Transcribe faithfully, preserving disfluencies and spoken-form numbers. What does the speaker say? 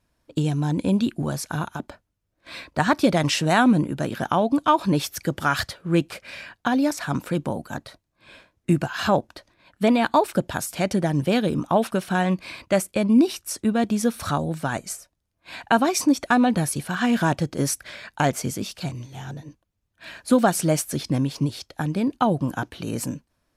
ehe man in die U S A ab. Da hat dir dein Schwärmen über ihre Augen auch nichts gebracht, Rick, alias Humphrey Bogart. Überhaupt. Wenn er aufgepasst hätte, dann wäre ihm aufgefallen, dass er nichts über diese Frau weiß. Er weiß nicht einmal, dass sie verheiratet ist, als sie sich kennenlernen. Sowas lässt sich nämlich nicht an den Augen ablesen.